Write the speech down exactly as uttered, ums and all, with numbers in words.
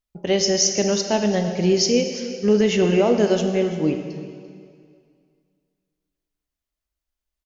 Empreses que no estaven en crisi l'u de juliol de dos mil vuit.